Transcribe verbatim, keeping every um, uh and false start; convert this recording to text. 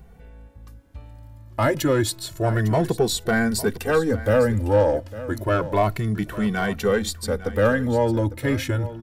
I-joists forming multiple spans that carry a bearing wall require blocking between I-joists at the bearing wall location